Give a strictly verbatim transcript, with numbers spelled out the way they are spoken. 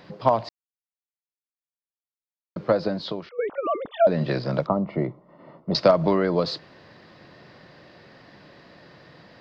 party the present social challenges in the country. Mister Abure was